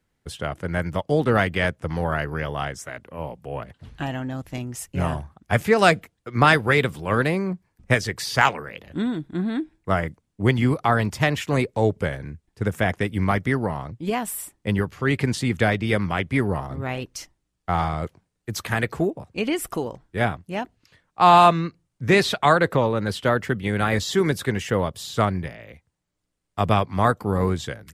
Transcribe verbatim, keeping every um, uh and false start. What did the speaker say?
stuff. And then the older I get, the more I realize that, oh, boy. I don't know things. Yeah. No. I feel like my rate of learning has accelerated. Mm, mm-hmm. Like when you are intentionally open to the fact that you might be wrong. Yes. And your preconceived idea might be wrong. Right. Uh, it's kind of cool. It is cool. Yeah. Yep. Um, this article in the Star Tribune, I assume it's going to show up Sunday, about Mark Rosen.